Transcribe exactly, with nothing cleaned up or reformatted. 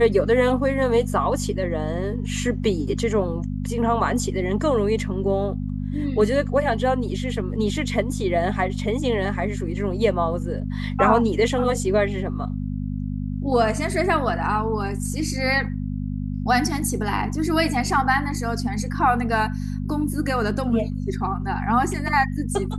有的人会认为早起的人是比这种经常晚起的人更容易成功。嗯、我觉得我想知道你是什么，你是晨起人还是晨型人，还是属于这种夜猫子？然后你的生活习惯是什么？我先说一下我的啊，我其实完全起不来，就是我以前上班的时候全是靠那个工资给我的动力起床的，然后现在自己